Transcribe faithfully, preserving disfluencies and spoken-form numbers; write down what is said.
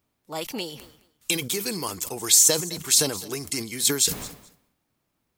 Like me. In a given month, over seventy percent of LinkedIn users